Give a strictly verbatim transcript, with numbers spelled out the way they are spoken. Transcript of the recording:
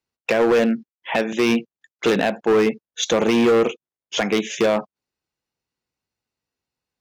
gewyn, heddi, glyn ebwy, storiwr, llangeitho.